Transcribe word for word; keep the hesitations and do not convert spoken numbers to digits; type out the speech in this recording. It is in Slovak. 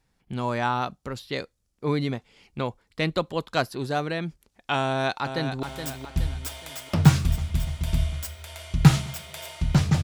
No ja proste uvidíme. No, tento podcast uzavriem uh, a ten... Dvo- a ten, a ten